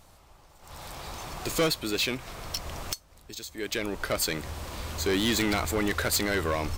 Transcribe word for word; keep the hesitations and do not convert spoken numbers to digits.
The first position is just for your general cutting, so you're using that for when you're cutting overarm.